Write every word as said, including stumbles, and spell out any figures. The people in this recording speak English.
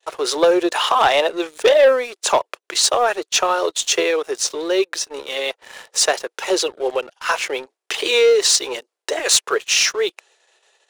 was loaded high, and at the very top, beside a child's chair with its legs in the air, sat a peasant woman uttering piercing and desperate shrieks.